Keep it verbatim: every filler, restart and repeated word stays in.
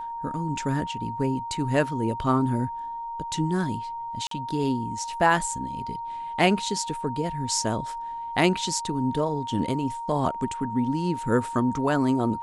Her own tragedy weighed too heavily upon her, but tonight, as she gazed, fascinated, anxious to forget herself, anxious to indulge in any thought which would relieve her from dwelling on the